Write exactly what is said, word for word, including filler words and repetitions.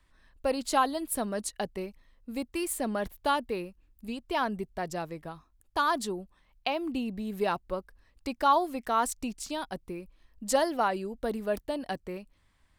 ਪਰਿਚਾਲਨ ਸਮਝ ਅਤੇ ਵਿੱਤੀ ਸਮਰੱਥਾ ਤੇ ਵੀ ਧਿਆਨ ਦਿੱਤਾ ਜਾਵੇਗਾ, ਤਾਂ ਜੋ ਐੱਮਡੀਬੀ ਵਿਆਪਕ, ਟਿਕਾਊ ਵਿਕਾਸ ਟੀਚਿਆਂ ਅਤੇ ਜਲਵਾਯੂ ਪਰਿਵਰਤਨ ਅਤੇ